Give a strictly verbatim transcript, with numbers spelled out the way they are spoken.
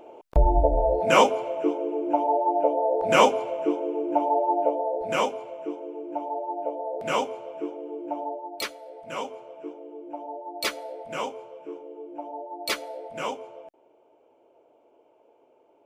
Nope. Nope. Nope. Nope. Nope. Nope. Nope.